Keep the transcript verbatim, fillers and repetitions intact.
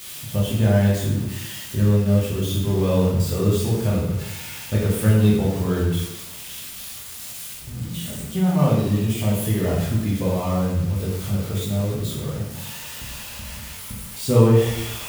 a bunch of guys who didn't know each other super well, and so there's still kind of like a friendly, awkward, you know how you're just trying to figure out who people are and what their kind of personalities were. So